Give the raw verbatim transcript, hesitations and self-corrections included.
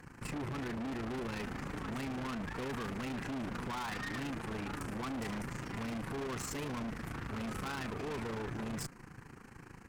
two hundred meter relay, lane one, Dover, lane two, Clyde, lane three, London, lane four, Salem, lane five, Orville, lane